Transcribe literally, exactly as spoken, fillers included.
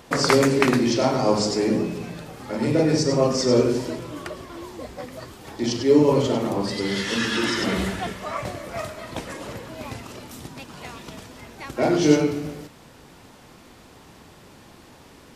zwölf bitte die Stange ausdrehen. Beim Hindernis Nummer zwölf die obere Stange ausdrehen und die Stützbeine. Dankeschön.